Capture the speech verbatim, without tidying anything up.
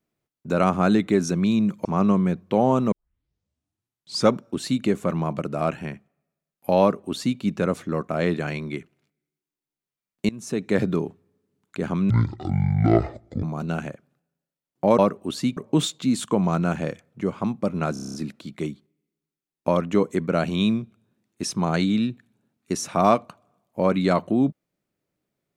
درا حال کے زمین مانوں میں تون سب اسی کے فرما بردار ہیں اور اسی کی طرف لوٹائے جائیں گے۔ ان سے کہہ دو کہ ہم نے اللہ کو مانا ہے اور اسی اس چیز کو مانا ہے جو ہم پر نازل کی گئی اور جو ابراہیم، اسماعیل، اسحاق اور یعقوب